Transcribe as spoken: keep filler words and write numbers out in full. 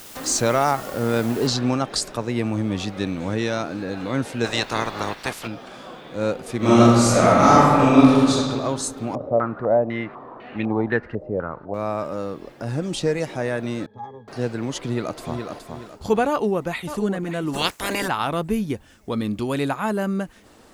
الصراع من أجل مناقشة قضية مهمة جدا، وهي العنف الذي يتعرض له الطفل في مناطق الصراع. نعرف أن منطقة الشرق الأوسط مؤخرا تعاني من ويلات كثيرة، وأهم شريحة يعني تعرضت لهذا المشكل هي الأطفال. خبراء وباحثون من الوطن العربي ومن دول العالم